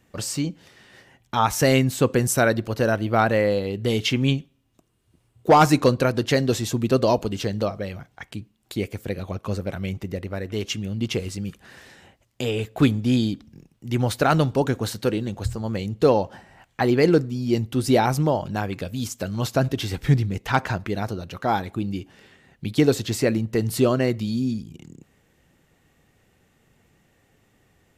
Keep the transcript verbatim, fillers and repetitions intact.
corsi, ha senso pensare di poter arrivare decimi, quasi contraddicendosi subito dopo, dicendo vabbè, ma a chi, chi è che frega qualcosa veramente di arrivare decimi, undicesimi, e quindi dimostrando un po' che questo Torino in questo momento a livello di entusiasmo naviga a vista, nonostante ci sia più di metà campionato da giocare, quindi mi chiedo se ci sia l'intenzione di